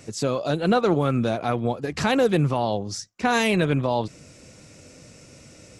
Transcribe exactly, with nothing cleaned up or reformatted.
So an- another one that I want that kind of involves, kind of involves